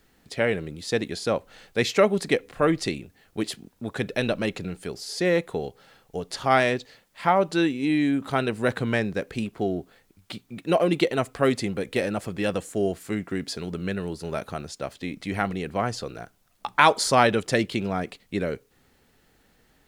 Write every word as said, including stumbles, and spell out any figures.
tearing them, and you said it yourself. They struggle to get protein, which could end up making them feel sick or or tired. How do you kind of recommend that people g- not only get enough protein, but get enough of the other four food groups and all the minerals and all that kind of stuff? Do you, do you have any advice on that? Outside of taking, like, you know...